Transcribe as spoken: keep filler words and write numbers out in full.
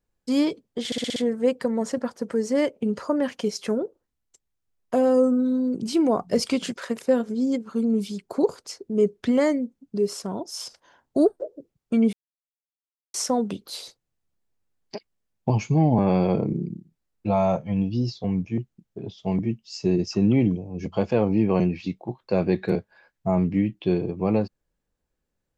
Puis, je vais commencer par te poser une première question. Euh, dis-moi, est-ce que tu préfères vivre une vie courte mais pleine de sens ou une vie sans but? Franchement, euh, la, une vie sans but, sans but, c'est, c'est nul. Je préfère vivre une vie courte avec euh, un but. Euh, voilà,